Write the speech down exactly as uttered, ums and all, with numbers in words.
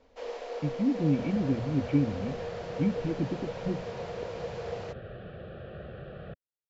If you're going anywhere near Germany, you take a bit of coke.